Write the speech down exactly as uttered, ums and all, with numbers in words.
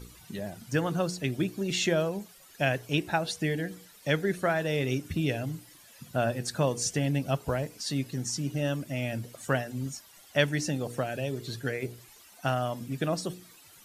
Yeah. Dylan hosts a weekly show at Ape House Theater every Friday at eight p.m. Uh, it's called Standing Upright, so you can see him and friends every single Friday, which is great. Um, you can also